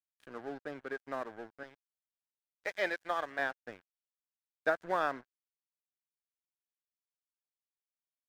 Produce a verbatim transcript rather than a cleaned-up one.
a rule thing, but it's not a rule thing. And it's not a math thing. That's why I'm